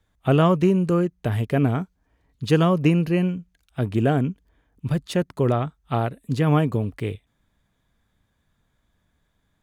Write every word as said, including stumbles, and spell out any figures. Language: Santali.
ᱟᱞᱟᱩᱫᱫᱤᱱ ᱫᱚᱭ ᱛᱟᱦᱮᱸᱠᱟᱱᱟ ᱡᱟᱞᱟᱞᱩᱫᱫᱤᱱ ᱨᱮᱱ ᱟᱹᱜᱤᱞᱟᱱ ᱵᱷᱟᱪᱪᱟᱹᱛ ᱠᱚᱲᱟ ᱟᱨ ᱡᱟᱣᱟᱭ ᱜᱚᱢᱠᱮ ᱾